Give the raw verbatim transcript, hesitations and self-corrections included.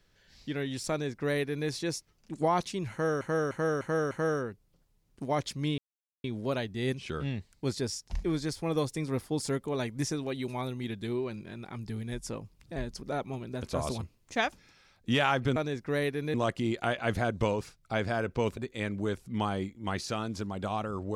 you know, your son is great. And it's just watching her, her, her, her, her, watch me, what I did. Sure. Mm. Was just, it was just one of those things where full circle, like, this is what you wanted me to do, and, and I'm doing it. So, yeah, it's that moment. That's, that's, that's awesome. The one. Trev? Yeah, I've been son is great, and it, lucky. I, I've had both. I've had it both, and with my, my sons and my daughter,